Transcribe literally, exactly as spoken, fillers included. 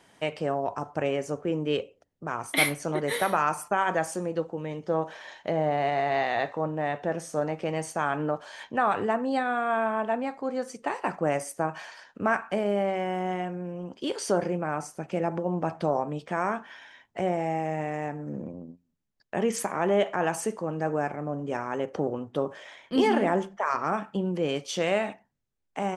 e che ho appreso, quindi basta, mi sono detta: "Basta, adesso mi documento, ehm, con persone che ne sanno." No, la mia la mia curiosità era questa, ma, ehm, io son rimasta che la bomba atomica, ehm, risale alla seconda guerra mondiale, punto. In Mh-mh. realtà, invece, è